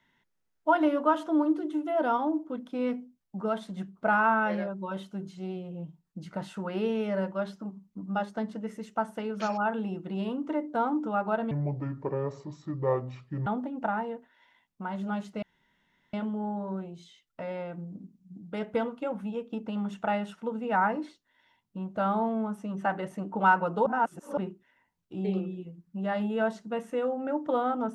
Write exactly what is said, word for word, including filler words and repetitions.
Olha, eu gosto muito de verão, porque gosto de praia, gosto de, de cachoeira, gosto bastante desses passeios ao ar livre. Entretanto, agora me mudei para essa cidade que não tem praia, mas nós temos, é, be- pelo que eu vi aqui, temos praias fluviais, então, assim, sabe, assim, com água doce, sabe? Sim. E, e aí eu acho que vai ser o meu plano,